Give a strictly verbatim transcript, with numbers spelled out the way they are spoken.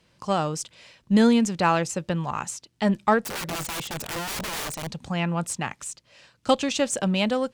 closed, millions of dollars have been lost, and arts organizations are mobilizing to plan what's next. Culture Shift's Amanda